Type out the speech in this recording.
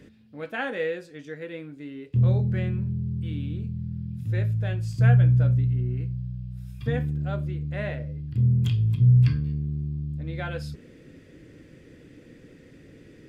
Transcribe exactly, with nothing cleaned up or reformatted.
And what that is, is you're hitting the open E, fifth and seventh of the E, fifth of the A. And you gotta...